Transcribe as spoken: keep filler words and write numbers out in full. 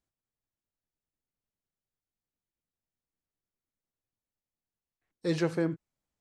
Age of Empires